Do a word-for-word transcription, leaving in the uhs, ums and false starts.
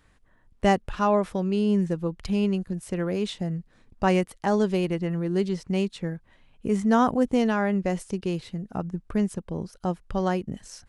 That powerful means of obtaining consideration by its elevated and religious nature is not within our investigation of the principles of politeness.